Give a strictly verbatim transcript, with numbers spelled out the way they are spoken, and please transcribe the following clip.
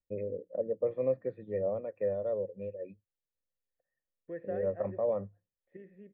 Eh, había personas que se llegaban a quedar a dormir ahí, Pues hay, eh, haz de, acampaban. sí, sí, sí,